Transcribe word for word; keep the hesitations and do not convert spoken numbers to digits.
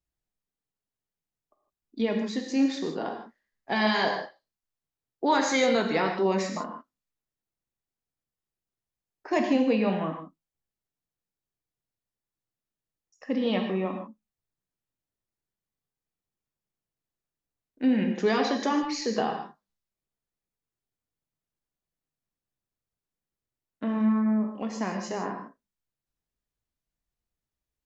也不是金属的，呃，卧室用的比较多是吧？客厅会用吗？客厅也会用。嗯，主要是装饰的。嗯，我想一下，